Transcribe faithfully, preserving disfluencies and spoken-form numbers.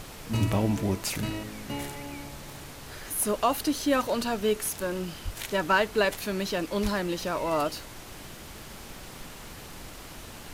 in Baumwurzeln. So oft ich hier auch unterwegs bin, der Wald bleibt für mich ein unheimlicher Ort.